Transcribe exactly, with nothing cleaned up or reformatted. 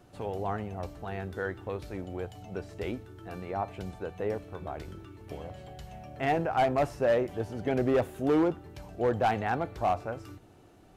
So aligning our plan very closely with the state and the options that they are providing for us. And I must say, this is going to be a fluid or dynamic process.